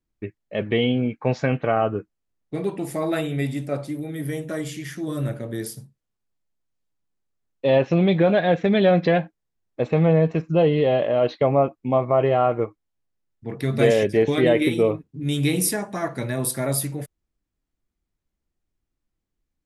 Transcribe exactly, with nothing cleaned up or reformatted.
É bem concentrado. Quando tu fala em meditativo, me vem Tai Chi Chuan na cabeça. É, se não me engano, é semelhante, é. É semelhante a isso daí. É, é, acho que é uma, uma variável Porque o Tai Chi de- Chuan desse Aikido. ninguém, ninguém se ataca, né? Os caras ficam